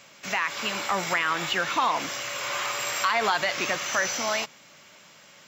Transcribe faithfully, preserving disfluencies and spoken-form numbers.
vacuum around your home. I love it because personally,